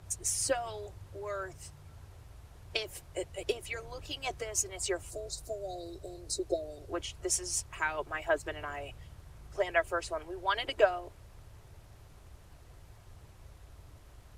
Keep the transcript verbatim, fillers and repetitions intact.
so worth, if if you're looking at this and it's your first foray into going, which this is how my husband and I planned our first one. We wanted to go